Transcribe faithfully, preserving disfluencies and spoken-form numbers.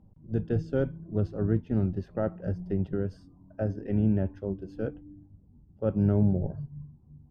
The desert was originally described as dangerous as any natural desert, but no more.